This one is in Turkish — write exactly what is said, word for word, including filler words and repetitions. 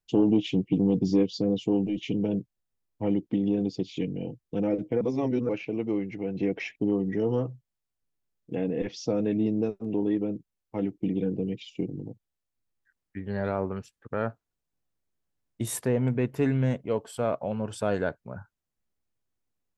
olduğu için, film ve dizi efsanesi olduğu için ben Haluk Bilginer'i seçeceğim ya. Yani Alper Adazan bir başarılı bir oyuncu bence, yakışıklı bir oyuncu ama yani efsaneliğinden dolayı ben Haluk Bilginer demek istiyorum buna. Bilgileri aldım üst tura. İsteği mi Betil mi yoksa Onur Saylak mı?